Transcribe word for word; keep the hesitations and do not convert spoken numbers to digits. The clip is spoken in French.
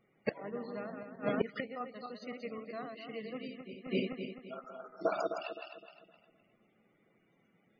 à Lausanne et fréquente la société Lausanne chez les Oliviers.